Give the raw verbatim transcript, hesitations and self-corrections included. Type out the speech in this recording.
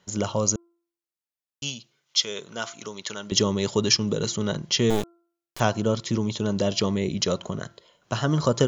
از لحاظ چه نفعی رو میتونن به جامعه خودشون برسونن، چه تغییراتی رو میتونن در جامعه ایجاد کنن. به همین خاطر